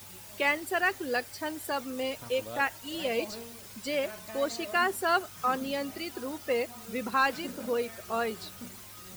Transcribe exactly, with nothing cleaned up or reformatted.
कैंसरक लक्षण सब में एकटा ई अछि जे कोशिका सब अनियंत्रित रूपे विभाजित होइत अछि।